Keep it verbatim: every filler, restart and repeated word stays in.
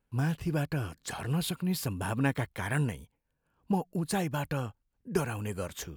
माथिबाट झर्न सक्ने सम्भावनाका कारण नै म उचाइबाट डराउने गर्छु।